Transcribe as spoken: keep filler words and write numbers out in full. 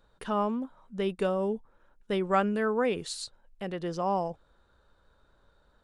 come, they go, they run their race, and it is all.